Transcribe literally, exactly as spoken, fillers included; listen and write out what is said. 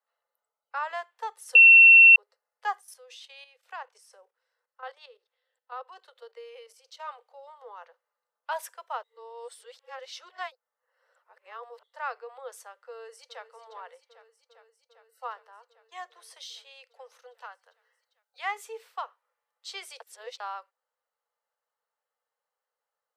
Alea tățu, tățu și frate său, al ei, a bătut-o de ziceam că o omoară. A scăpat-o suiare și unai. Am o tragă măsa că zicea că moare. Fata i-a dusă și confruntată. Ia zi, fa, ce ziceți ăștia?